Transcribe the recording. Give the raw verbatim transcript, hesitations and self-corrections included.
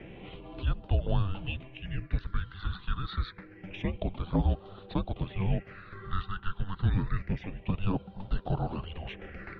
ciento nueve mil quinientos veintiséis chineses se han contagiado, se han contagiado desde que comenzó la alerta sanitaria de coronavirus.